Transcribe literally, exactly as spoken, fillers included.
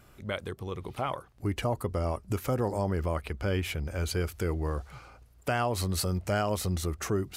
back their political power. We talk about the Federal Army of Occupation as if there were thousands and thousands of troops